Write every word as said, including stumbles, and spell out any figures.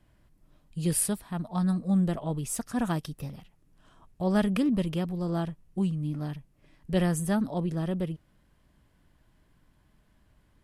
Йосыф һәм аның ун бер абыйсы кырга китәләр. Алар гел бергә булалар, уйныйлар. Бераздан абыйлары бер